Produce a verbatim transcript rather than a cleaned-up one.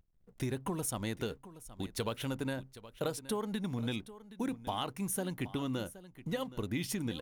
തിരക്കുള്ള സമയത്ത് ഉച്ചഭക്ഷണത്തിന് റെസ്റ്റോറന്റിന് മുന്നിൽ ഒരു പാർക്കിംഗ് സ്ഥലം കിട്ടുമെന്ന് ഞാൻ പ്രതീക്ഷിച്ചിരുന്നില്ല.